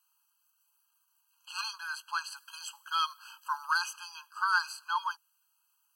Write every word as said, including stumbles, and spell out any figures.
Getting to this place of peace will come from resting in Christ, knowing